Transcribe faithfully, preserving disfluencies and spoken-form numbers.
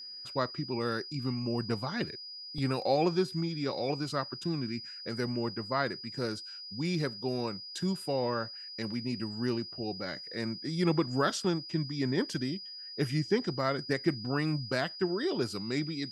That's why people are even more divided. You know, all of this media, all of this opportunity, and they're more divided because we have gone too far and we need to really pull back. And, you know, but wrestling can be an entity, if you think about it, that could bring back the realism. Maybe it